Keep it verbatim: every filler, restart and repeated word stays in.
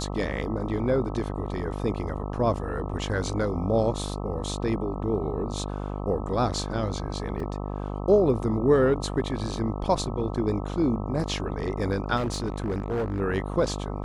wit game, and you know the difficulty of thinking of a proverb which has no moss or stable doors or glass houses in it, all of them words which it is impossible to include naturally in an answer to an ordinary question.